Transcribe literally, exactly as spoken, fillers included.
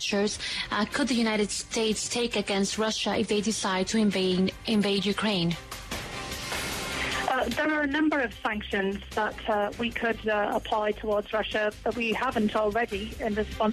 Uh, could the United States take against Russia if they decide to invade, invade Ukraine? Uh, there are a number of sanctions that uh, we could uh, apply towards Russia that we haven't already in response